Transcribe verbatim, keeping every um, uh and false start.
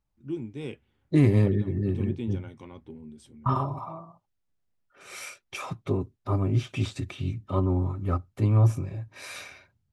るんで、ええ、そのええ、え判断を認めてんえ、ええ。じゃないかなと思うんですよね。ああ、ちょっと、あの、意識してき、あの、やってみますね。